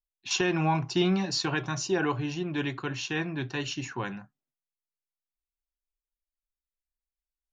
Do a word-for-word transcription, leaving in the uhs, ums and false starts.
Shen Huangting serait ainsi à l'origine de l'école Shen de Tai Chi Chuan.